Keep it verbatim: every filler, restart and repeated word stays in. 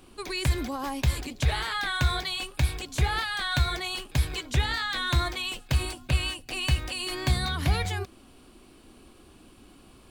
The reason why you're drowning, you're drowning, you're drowning. Now I heard you.